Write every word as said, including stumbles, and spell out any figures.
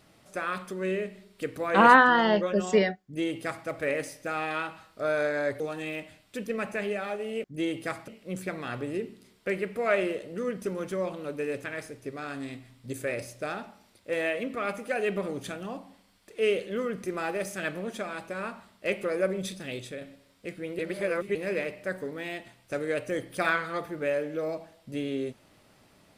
statue che poi Ah, ecco, sì. espongono di cartapesta, eh, con tutti i materiali di carta infiammabili, perché poi l'ultimo giorno delle tre settimane di festa, eh, in pratica le bruciano e l'ultima ad essere bruciata è quella vincitrice. E quindi Michela viene eletta come, tra virgolette, il carro più bello di,